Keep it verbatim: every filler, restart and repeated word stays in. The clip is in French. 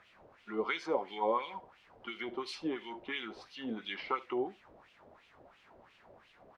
Le réservoir devait aussi évoquer le style des châteaux